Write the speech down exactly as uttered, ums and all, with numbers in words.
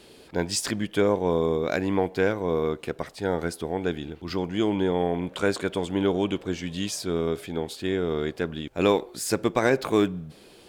d'un distributeur euh, alimentaire euh, qui appartient à un restaurant de la ville. Aujourd'hui, on est en treize à quatorze mille euros de préjudice euh, financier euh, établi. Alors, ça peut paraître euh,